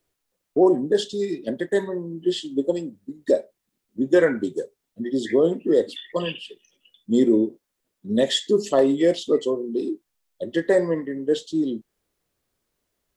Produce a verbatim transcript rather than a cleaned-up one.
whole industry, entertainment industry is becoming bigger, bigger and bigger. And it is going to exponential. Meeru next to five years lo chudandi, entertainment industry will